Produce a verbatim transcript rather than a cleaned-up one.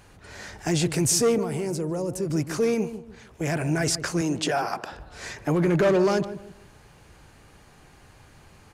As you can see, my hands are relatively clean. We had a nice clean job. Now we're going to go to lunch.